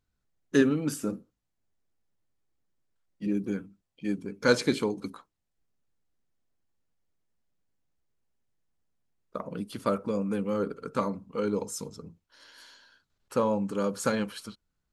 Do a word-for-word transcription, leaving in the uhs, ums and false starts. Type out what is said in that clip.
Emin misin? Yedi. Yedi. Kaç kaç olduk? Tamam, iki farklı anlayayım öyle. Tamam, öyle olsun o zaman. Tamamdır abi, sen yapıştır.